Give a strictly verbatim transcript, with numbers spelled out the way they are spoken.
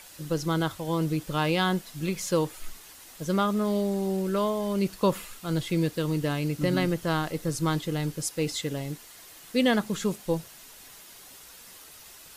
בזמן האחרון והתראיינת בלי סוף. אז אמרנו, לא נתקוף אנשים יותר מדי, ניתן mm-hmm. להם את, ה, את הזמן שלהם, את הספייס שלהם. והנה אנחנו שוב פה.